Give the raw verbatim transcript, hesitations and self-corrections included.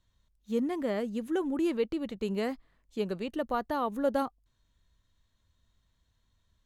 என்னங்க இவ்ளோ முடிய வெட்டி விட்டுட்டீங்க, எங்க வீட்ல பாத்தா அவ்ளோ தான்.